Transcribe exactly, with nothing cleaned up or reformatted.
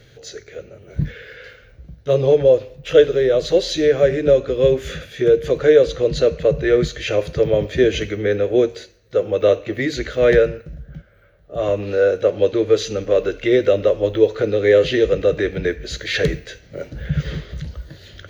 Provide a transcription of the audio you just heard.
ze können. Dann haben wir Traderie Associé hingerufen für das Verkehrskonzept, das die ausgeschafft haben am vierten Gemeinderat, dass wir das gewiesen kriegen, und äh, dass wir da wissen, um was es geht, und dass wir durch können reagieren, dass eben etwas geschieht.